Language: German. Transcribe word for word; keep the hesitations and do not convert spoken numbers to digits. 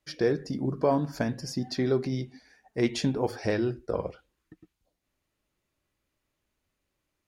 stellt die Urban-Fantasy-Trilogie "Agent of Hell" dar.